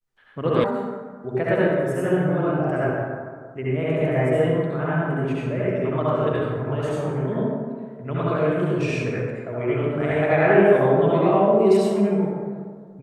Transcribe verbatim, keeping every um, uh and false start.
مراته. وكتبت رساله ان هو اللي قتلها، لان هي كانت عايزاه ينط معاها من الشباك. يعني هم طلبتهم ان هم يصحوا من النوم، ان هم كانوا ينطوا من الشباك او ينطوا من اي حاجه عاليه، فهم بيقعوا يصحوا من النوم.